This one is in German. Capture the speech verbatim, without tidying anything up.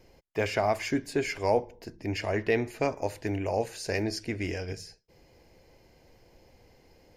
Der Scharfschütze schraubt den Schalldämpfer auf den Lauf seines Gewehres.